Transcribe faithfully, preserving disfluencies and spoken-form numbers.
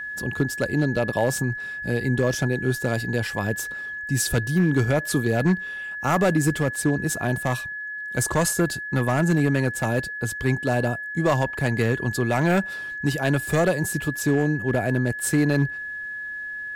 und KünstlerInnen da draußen äh, in Deutschland, in Österreich, in der Schweiz, die es verdienen, gehört zu werden. Aber die Situation ist einfach, es kostet eine wahnsinnige Menge Zeit, es bringt leider überhaupt kein Geld und solange nicht eine Förderinstitution oder eine Mäzenin